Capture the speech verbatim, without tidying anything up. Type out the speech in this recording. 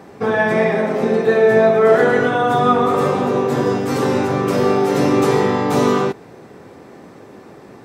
Man could ever know.